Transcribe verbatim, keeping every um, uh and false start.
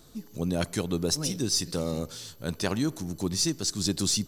On est à Cœur de Bastide, oui. C'est un, un terre-lieu que vous connaissez parce que vous êtes aussi